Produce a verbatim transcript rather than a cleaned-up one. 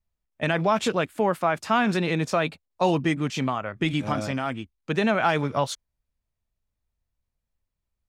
And I'd watch it like four or five times and, and it's like, oh, a big Uchimata, big Ippon Seinagi. But then I, I would also